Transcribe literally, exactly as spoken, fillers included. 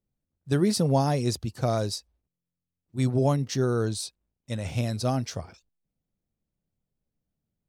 The reason why is because we warn jurors in a hands-on trial.